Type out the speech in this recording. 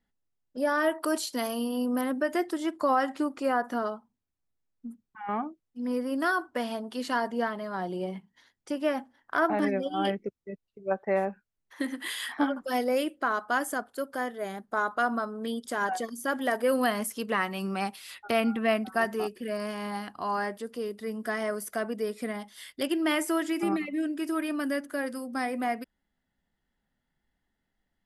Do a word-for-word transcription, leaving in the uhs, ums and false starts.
यार कुछ नहीं, मैंने पता तुझे कॉल क्यों किया था। हाँ। मेरी ना बहन की शादी आने वाली है। ठीक है। अब अरे भले वाह, ही ये तो बड़ी अच्छी बात है यार। अब भले ही पापा सब तो कर रहे हैं, पापा मम्मी चाचा हाँ सब लगे हुए हैं इसकी प्लानिंग में। टेंट वेंट का हाँ हाँ देख रहे हैं और जो केटरिंग का है उसका भी देख रहे हैं। लेकिन मैं सोच रही थी मैं हाँ। भी उनकी थोड़ी मदद कर दूं, भाई मैं भी।